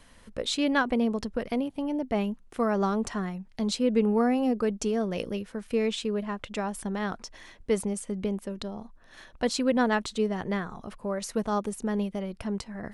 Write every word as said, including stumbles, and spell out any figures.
But she had not been able to put anything in the bank for a long time, and she had been worrying a good deal lately for fear she would have to draw some out. Business had been so dull. But she would not have to do that now, of course, with all this money that had come to her.